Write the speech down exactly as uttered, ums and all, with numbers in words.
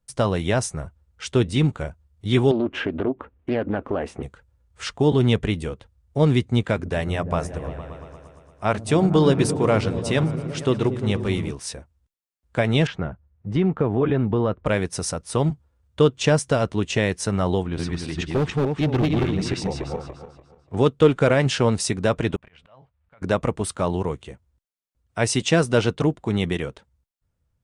Стало ясно, что Димка, его лучший друг и одноклассник, в школу не придет, он ведь никогда не опаздывал. Артем был обескуражен тем, что друг не появился. Конечно, Димка волен был отправиться с отцом, тот часто отлучается на ловлю светлячков и других насекомых. Вот только раньше он всегда предупреждал, когда пропускал уроки. А сейчас даже трубку не берет.